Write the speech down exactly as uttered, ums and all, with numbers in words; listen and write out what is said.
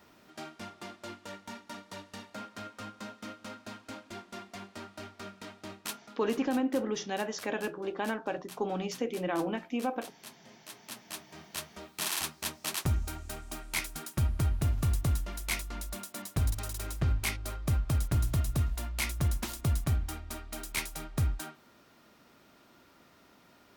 Políticament evolucionarà d'Esquerra Republicana al Partit Comunista i tindrà una activa participació.